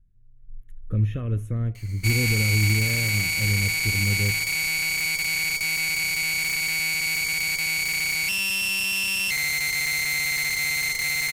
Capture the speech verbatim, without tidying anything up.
Comme Charles cinq, bourreau de la rivière, elle est nature modeste.